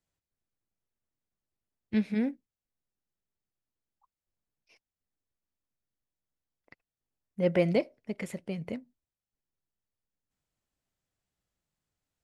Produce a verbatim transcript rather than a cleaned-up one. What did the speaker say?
Ujú. Depende de qué serpiente.